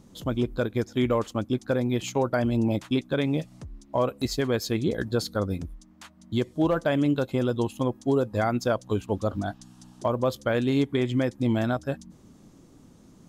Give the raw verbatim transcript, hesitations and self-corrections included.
उसमें क्लिक करके three dots में क्लिक करेंगे, शो टाइमिंग में क्लिक करेंगे और इसे वैसे ही एडजस्ट कर देंगे। ये पूरा टाइमिंग का खेल है दोस्तों, तो पूरे ध्यान से आपको इसको करना है और बस पहले ही पेज में इतनी मेहनत है।